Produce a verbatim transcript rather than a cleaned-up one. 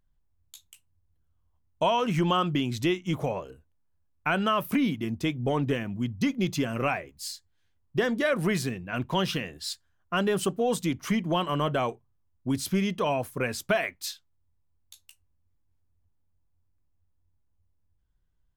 All human beings dey equal, and na free dem take born dem with dignity and rights. Dem get reason and conscience, and dem suppose dey treat one another with spirit of respect.